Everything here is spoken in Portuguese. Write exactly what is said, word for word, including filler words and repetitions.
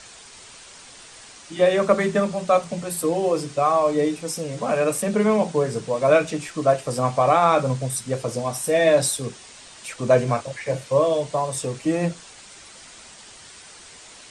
E aí eu acabei tendo contato com pessoas e tal, e aí, tipo assim, mano, era sempre a mesma coisa, pô, a galera tinha dificuldade de fazer uma parada, não conseguia fazer um acesso, dificuldade de matar um chefão, tal, não sei o quê.